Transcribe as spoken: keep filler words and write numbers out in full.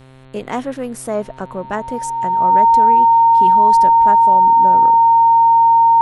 In everything save acrobatics and oratory, he holds the platform laurel.